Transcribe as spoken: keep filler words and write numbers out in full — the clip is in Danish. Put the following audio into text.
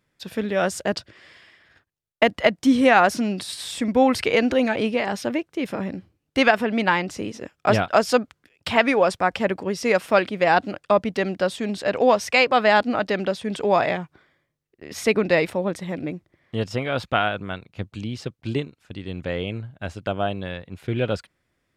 selvfølgelig også, at, at, at de her sådan, symbolske ændringer ikke er så vigtige for hende. Det er i hvert fald min egen tese. Og, ja. og så kan vi jo også bare kategorisere folk i verden op i dem, der synes, at ord skaber verden, og dem, der synes, ord er sekundære i forhold til handling. Jeg tænker også bare, at man kan blive så blind, fordi det er en vane. Altså, der var en, en følger, der skrev